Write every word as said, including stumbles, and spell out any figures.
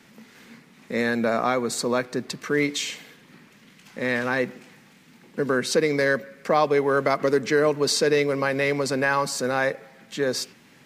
And uh, I was selected to preach. And I remember sitting there probably where about Brother Gerald was sitting when my name was announced, and I just